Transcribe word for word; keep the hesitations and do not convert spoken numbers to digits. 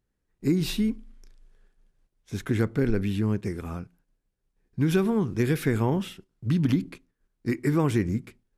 Et ici, c'est ce que j'appelle la vision intégrale. Nous avons des références bibliques et évangéliques